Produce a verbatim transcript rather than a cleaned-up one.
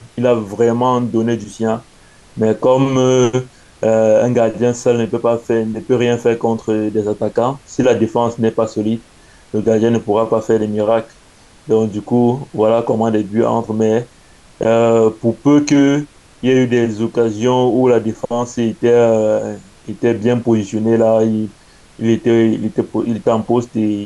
Il a vraiment donné du sien. Mais comme euh, euh, un gardien seul ne peut pas faire, ne peut rien faire contre des attaquants, si la défense n'est pas solide, le gardien ne pourra pas faire des miracles. Donc du coup, voilà comment les buts entrent. Mais euh, pour peu qu'il y ait eu des occasions où la défense était, euh, était bien positionnée, là, il, il, était, il, était, il était en poste et